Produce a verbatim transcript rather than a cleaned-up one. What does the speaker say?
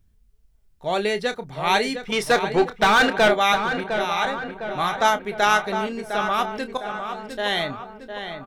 कॉलेजक भारी फीसक भुगतान करबाक विचार माता पिताक नींद समाप्त कऽ दैत छनि।